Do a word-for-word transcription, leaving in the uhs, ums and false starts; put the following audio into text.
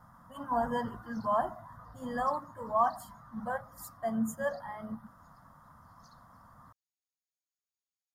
When was a little boy, he loved to watch Bud Spencer and